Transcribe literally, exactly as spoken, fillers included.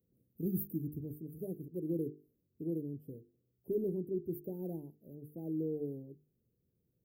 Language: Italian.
rischi che ti possono succedere, anche se poi rigore, rigore non c'è. Quello contro il Pescara è un fallo